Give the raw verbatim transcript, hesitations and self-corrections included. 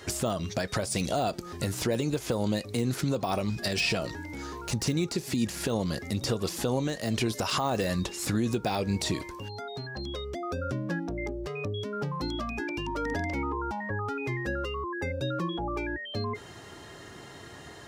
Thumb by pressing up and threading the filament in from the bottom as shown. Continue to feed filament until the filament enters the hot end through the Bowden tube.